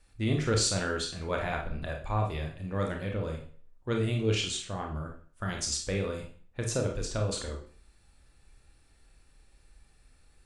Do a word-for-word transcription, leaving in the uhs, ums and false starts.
The interest centers in what happened at Pavia in northern Italy, where the English astronomer Francis Baily had set up his telescope.